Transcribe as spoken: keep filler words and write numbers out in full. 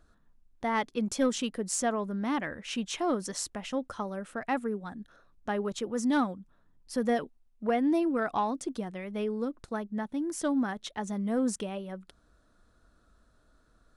that until she could settle the matter, she chose a special color for everyone, by which it was known, so that when they were all together they looked like nothing so much as a nosegay of